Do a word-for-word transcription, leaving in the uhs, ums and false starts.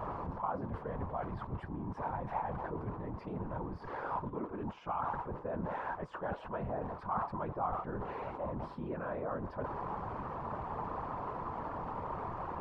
positive for antibodies, which means I've had COVID nineteen, and I was a little bit in shock. But then I scratched my head and talked to my doctor, and he and I are in touch.